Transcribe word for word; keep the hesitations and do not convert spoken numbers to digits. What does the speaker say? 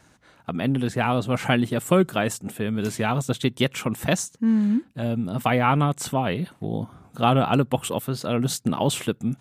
am Ende des Jahres wahrscheinlich erfolgreichsten Filme des Jahres. Das steht jetzt schon fest. Mhm. Ähm, Vaiana zwei, wo gerade alle Box-Office-Analysten ausflippen,